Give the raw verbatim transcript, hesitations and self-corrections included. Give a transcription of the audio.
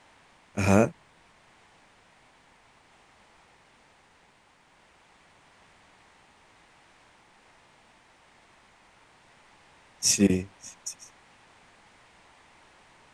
Ajá. Sí, sí, sí, sí.